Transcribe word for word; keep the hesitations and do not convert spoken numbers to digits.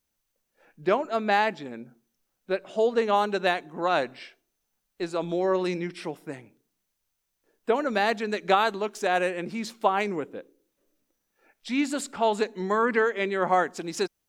Don't imagine that holding on to that grudge is a morally neutral thing. Don't imagine that God looks at it and he's fine with it. Jesus calls it murder in your hearts. And he says,